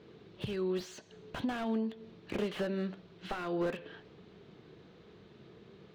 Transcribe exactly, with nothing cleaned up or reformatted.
Hughes, pnawn, rhythm, fawr,